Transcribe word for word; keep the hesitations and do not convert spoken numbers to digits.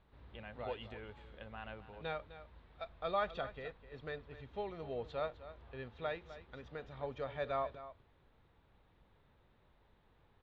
you know, right, what you right. do if in a man overboard. Now, a life jacket is meant, if you fall in the water, it inflates and it's meant to hold your head up